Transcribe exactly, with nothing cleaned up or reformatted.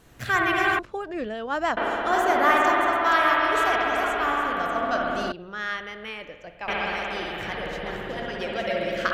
ค่ะนี่ก็ยังพูดอยู่เลยว่าแบบเออเสียดายจังสปายังไม่เสร็จถ้าสปาเสร็จเราต้องแบบดีมากแน่ๆเดี๋ยวจะกลับมาอีกค่ะเดี๋ยวชวนเพื่อนมาเยอะกว่าเดิมเลยค่ะ